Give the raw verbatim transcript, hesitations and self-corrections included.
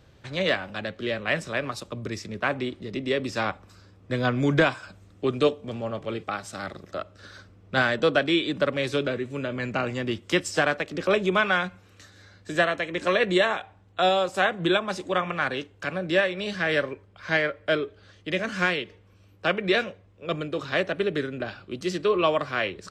hanya ya nggak ada pilihan lain selain masuk ke BRIS ini tadi. Jadi dia bisa dengan mudah untuk memonopoli pasar. Nah, itu tadi intermezzo dari fundamentalnya dikit. Secara teknikalnya gimana? Secara teknikalnya dia, uh, saya bilang masih kurang menarik, karena dia ini higher, higher uh, ini kan high, tapi dia ngebentuk high tapi lebih rendah, which is itu lower high.